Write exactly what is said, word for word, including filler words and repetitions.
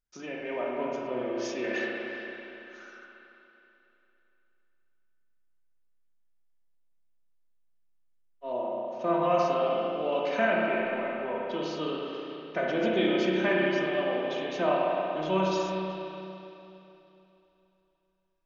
之前没玩过这个游戏。哦，翻花绳，我看别人玩过，就是感觉这个游戏太女生了。我们学校，比如说